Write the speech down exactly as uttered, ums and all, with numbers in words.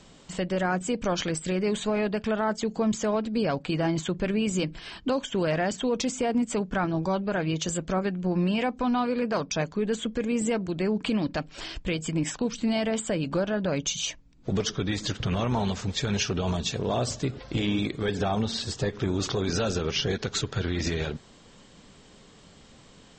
federacije prošle srijede usvojio deklaraciju u kojom se odbija ukidanje supervizije, dok su u er es uoči sjednice Upravnog odbora Vijeća za provedbu mira ponovili da očekuju da supervizija bude ukinuta. Predsjednik Skupštine er es-a Igor Radojčić. U Brčkoj distriktu normalno funkcionišu domaće vlasti i već davno su se stekli uslovi za završetak supervizije.